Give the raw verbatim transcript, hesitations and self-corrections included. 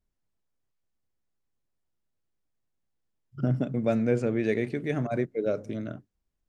बंदे सभी जगह, क्योंकि हमारी प्रजाति है ना।